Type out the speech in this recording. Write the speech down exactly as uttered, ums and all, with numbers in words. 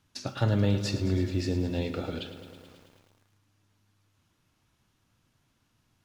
for animated movies in the neighborhood.